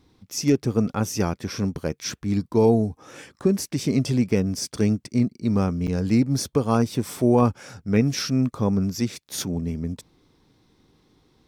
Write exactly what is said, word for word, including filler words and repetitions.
asiatischen Brettspiel Go. Künstliche Intelligenz dringt in immer mehr Lebensbereiche vor. Menschen kommen sich zunehmend